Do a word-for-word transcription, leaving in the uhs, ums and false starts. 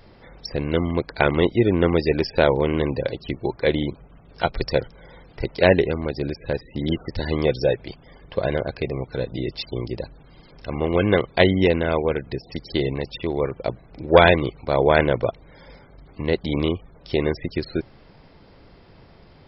sannan mukamai irin na majalisa wannan da ake kokari a fitar ta kyale 'yan majalisa su yi ta hanyar zaɓe, to anan aka yi demokradiyya cikin gida. Amma wannan ayyanawar da suke na cewar wane ba wane ba naɗi ne kenan suke so